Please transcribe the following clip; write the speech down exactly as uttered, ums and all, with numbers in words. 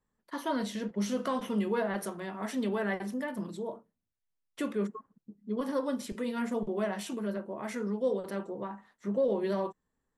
它算的其实不是告诉你未来怎么样，而是你未来应该怎么做。就比如说，你问他的问题不应该说我未来是不是在国外，而是如果我在国外，如果我遇到